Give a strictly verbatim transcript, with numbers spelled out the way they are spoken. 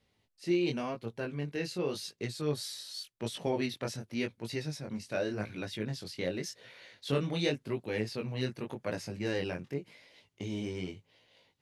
Sí, no, totalmente esos esos, pues, hobbies, pasatiempos y esas amistades, las relaciones sociales son muy al truco, ¿eh? Son muy al truco para salir adelante, eh